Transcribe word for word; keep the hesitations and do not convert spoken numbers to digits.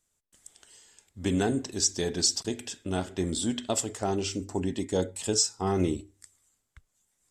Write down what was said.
Benannt ist der Distrikt nach dem südafrikanischen Politiker Chris Hani.